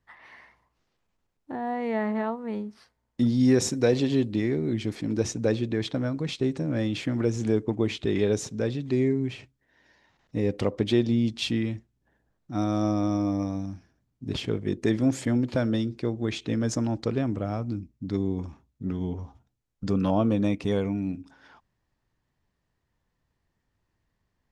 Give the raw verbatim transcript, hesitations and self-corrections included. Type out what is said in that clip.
Ai, ai, realmente. E a Cidade de Deus, o filme da Cidade de Deus também eu gostei também. O filme brasileiro que eu gostei era Cidade de Deus, é, Tropa de Elite. ah, Deixa eu ver. Teve um filme também que eu gostei, mas eu não tô lembrado do, do, do nome, né? Que era um.